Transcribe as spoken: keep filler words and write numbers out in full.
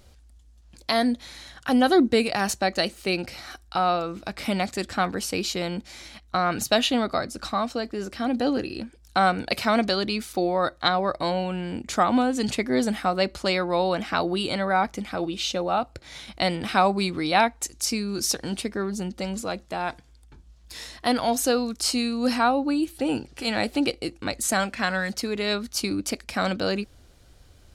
And another big aspect, I think, of a connected conversation, um, especially in regards to conflict, is accountability. Um, accountability for our own traumas and triggers and how they play a role in how we interact and how we show up and how we react to certain triggers and things like that. And also to how we think. You know, I think it, it might sound counterintuitive to take accountability